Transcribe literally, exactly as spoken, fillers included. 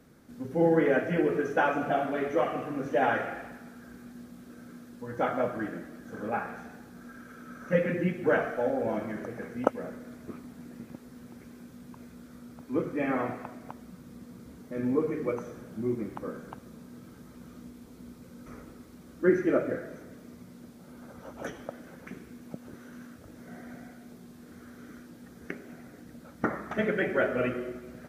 Before we uh, deal with this thousand pound weight dropping from the sky, we're going to talk about breathing, so relax. Take a deep breath. Follow along here. Take a deep breath. Look down and look at what's moving first. Grace, get up here. Take a big breath, buddy.